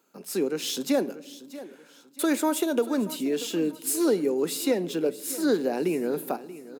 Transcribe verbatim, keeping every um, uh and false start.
自由的实践的。所以说现在的问题是自由限制了自然令人反，